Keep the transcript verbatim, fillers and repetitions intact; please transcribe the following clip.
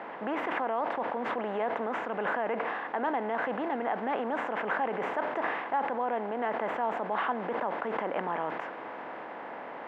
بسفارات وقنصليات مصر بالخارج أمام الناخبين من أبناء مصر في الخارج السبت اعتبارا من التاسعة صباحا بتوقيت الإمارات.